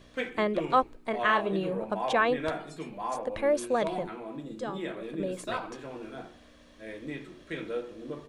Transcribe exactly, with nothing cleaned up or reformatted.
and up an avenue of giant trees. The Paris led him, dumb with amazement.